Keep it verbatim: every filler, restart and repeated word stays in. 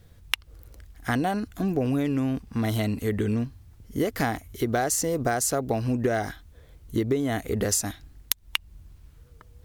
Anan mbɔho enum ma hɛn edonu. Yɛka ebaasa ebaasa bɔ ho do a yɛbenya edasa.